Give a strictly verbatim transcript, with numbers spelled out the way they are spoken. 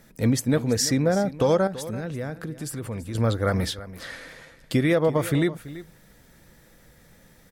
Εμείς την έχουμε σήμερα, τώρα, στην άλλη άκρη της τηλεφωνικής μας γραμμής. Κυρία Παπαφιλίπ.